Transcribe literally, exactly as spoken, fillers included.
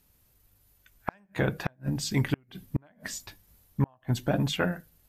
Anchor tenants include Next, Marks and Spencer,